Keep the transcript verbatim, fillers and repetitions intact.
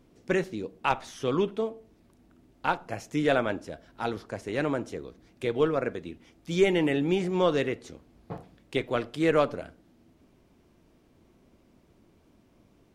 precio absoluto a Castilla-La Mancha, a los castellano-manchegos, que vuelvo a repetir, tienen el mismo derecho que cualquier otra